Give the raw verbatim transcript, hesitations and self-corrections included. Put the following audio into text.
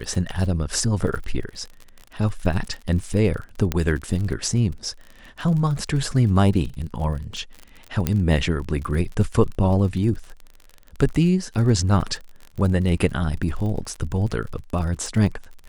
an atom of silver appears. How fat and fair the withered finger seems, how monstrously mighty in orange, how immeasurably great the football of youth. But these are as naught when the naked eye beholds the boulder of barred strength,